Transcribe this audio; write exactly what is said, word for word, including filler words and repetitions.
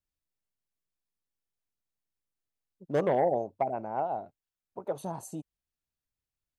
No, no, para nada. Porque, o sea, sí.